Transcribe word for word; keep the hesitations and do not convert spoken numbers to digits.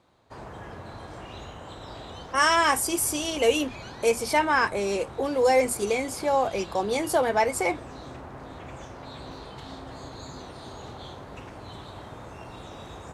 Ah, sí, sí, lo vi. Eh, se llama eh, Un lugar en silencio, el comienzo, me parece.